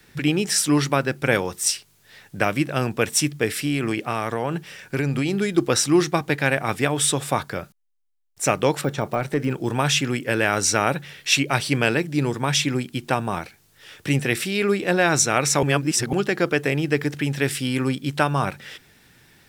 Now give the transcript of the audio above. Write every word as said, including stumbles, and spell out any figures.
Plinit slujba de preoți, David a împărțit pe fiii lui Aaron, rânduindu-i după slujba pe care aveau să o facă. Tzadok făcea parte din urmașii lui Eleazar și Ahimelec din urmașii lui Itamar. Printre fiii lui Eleazar s-au mai multe căpetenii decât printre fiii lui Itamar.